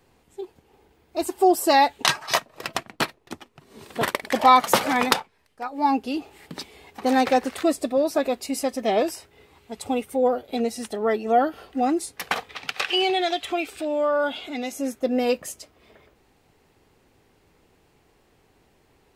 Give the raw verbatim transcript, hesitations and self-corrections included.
See? It's a full set. The, the box kind of got wonky. Then I got the twistables. I got two sets of those. A twenty-four, and this is the regular ones. And another twenty-four, and this is the mixed.